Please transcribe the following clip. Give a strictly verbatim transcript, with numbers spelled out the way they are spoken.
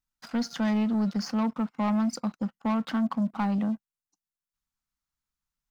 Frustrated with the slow performance of the Fortran compiler.